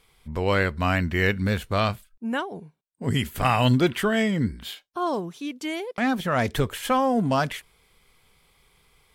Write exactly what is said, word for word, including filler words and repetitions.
boy of mine did, Miss Buff? No. We found the trains. Oh, he did? After I took so much